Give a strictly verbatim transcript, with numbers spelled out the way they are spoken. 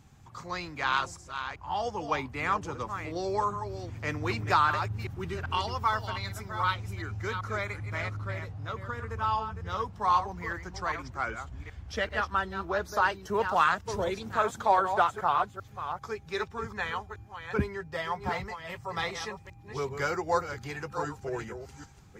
clean, guys, all the way down to the floor, and we've got it. We do all of our financing right here. Good credit, bad credit, no credit at all, no problem here at the Trading Post. Check out my new website to apply, trading post cars dot com. Click Get Approved Now, put in your down payment information. We'll go to work to get it approved for you.